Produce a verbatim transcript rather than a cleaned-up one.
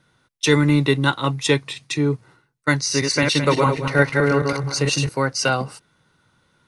Germany did not object to France's expansion but wanted territorial compensation for itself.